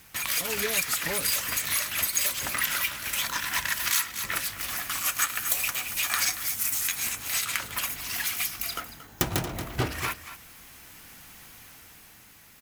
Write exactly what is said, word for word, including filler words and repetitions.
Oh yes, of course.